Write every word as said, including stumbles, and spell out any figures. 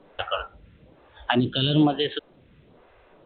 आणि कलर मध्ये